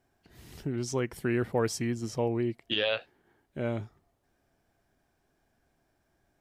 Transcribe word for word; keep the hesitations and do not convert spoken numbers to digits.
It was like three or four seeds this whole week. Yeah. Yeah.